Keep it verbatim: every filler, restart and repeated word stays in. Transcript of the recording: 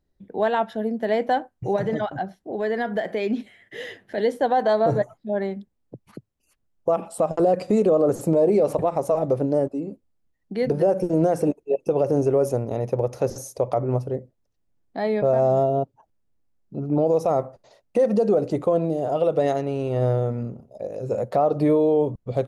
والعب شهرين ثلاثه وبعدين اوقف وبعدين ابدا تاني. فلسه بادئه بقى بقى شهرين. صح صح، لا كثير والله، الاستمرارية صراحة صعبة في النادي، جدا. بالذات للناس اللي تبغى تنزل وزن، يعني تبغى تخس توقع بالمصري. ايوه فعلا. فالموضوع صعب. كيف جدولك يكون؟ أغلبه يعني آم، آه، كارديو بحكم